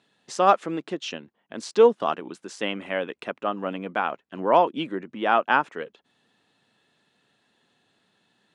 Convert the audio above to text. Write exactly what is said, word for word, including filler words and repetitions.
They saw it from the kitchen, and still thought it was the same hare that kept on running about, and were all eager to be out after it.